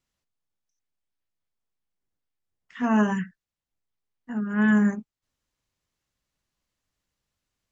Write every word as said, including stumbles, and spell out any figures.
ค่ะอ่า